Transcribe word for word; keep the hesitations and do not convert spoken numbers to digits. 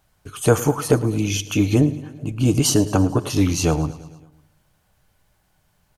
Deg tafukt akked yijeǧǧigen, deg yidis n temguḍt zegzawen.